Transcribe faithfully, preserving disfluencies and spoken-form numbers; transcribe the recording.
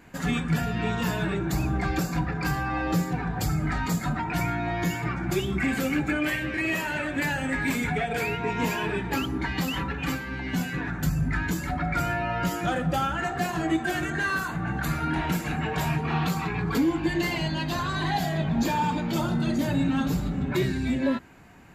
टूटने लगा है चाहतों का झरना।